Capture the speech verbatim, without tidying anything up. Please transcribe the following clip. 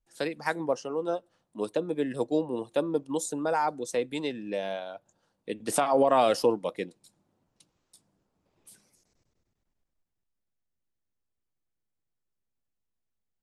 فريق بحجم برشلونة مهتم بالهجوم ومهتم بنص الملعب وسايبين الدفاع ورا شوربة كده.